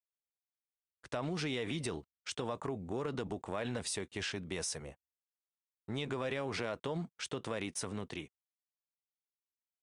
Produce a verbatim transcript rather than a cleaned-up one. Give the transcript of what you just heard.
К тому же я видел, что вокруг города буквально все кишит бесами. Не говоря уже о том, что творится внутри.